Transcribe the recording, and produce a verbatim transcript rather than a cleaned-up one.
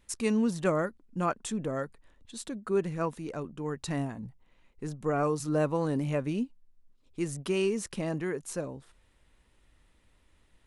Skin was dark, not too dark, just a good, healthy outdoor tan. His brows level and heavy, his gaze candor itself.